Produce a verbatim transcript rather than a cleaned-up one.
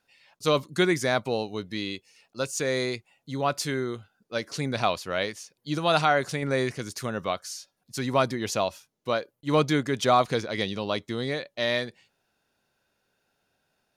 So a good example would be, let's say you want to like clean the house, right? You don't want to hire a clean lady because it's two hundred bucks. So you want to do it yourself, but you won't do a good job because, again, you don't like doing it. And